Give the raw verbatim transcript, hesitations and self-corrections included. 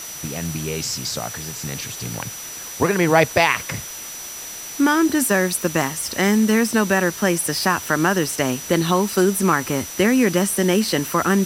the N B A seesaw because it's an interesting one. We're going to be right back. Mom deserves the best, and there's no better place to shop for Mother's Day than Whole Foods Market. They're your destination for un-